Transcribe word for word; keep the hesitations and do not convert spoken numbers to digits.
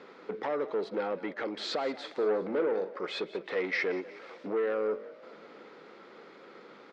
The particles now become sites for mineral precipitation where